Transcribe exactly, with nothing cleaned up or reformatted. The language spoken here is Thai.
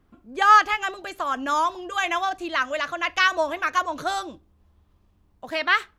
ยอดถ้างั้นมึงไปสอนน้องมึงด้วยนะว่าทีหลังเวลาเขานัดเก้าโมงให้มาเก้าโมงครึ่งโอเคปะ